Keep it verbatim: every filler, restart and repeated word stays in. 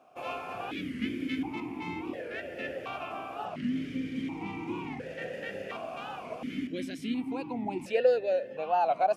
Pues así fue como el cielo de Guadalajara